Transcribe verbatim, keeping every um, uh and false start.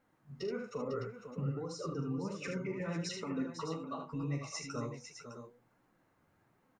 Therefore, most of the most short derives from the Gulf of Mexico.